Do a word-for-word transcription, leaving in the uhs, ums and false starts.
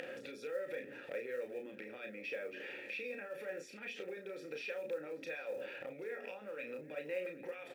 Deserving, I hear a woman behind me shout. She and her friends smashed the windows in the Shelburne Hotel, and we're honouring them by naming Graf